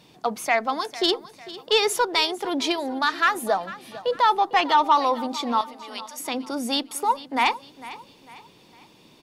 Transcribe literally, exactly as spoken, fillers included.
Observam aqui, isso dentro de uma razão. Então, eu vou pegar o valor vinte e nove mil e oitocentos y, né?